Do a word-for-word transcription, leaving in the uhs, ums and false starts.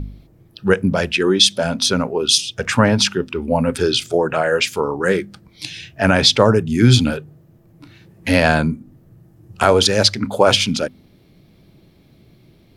written by Jerry Spence, and it was a transcript of one of his voir dires for a rape. And I started using it, and I was asking questions. I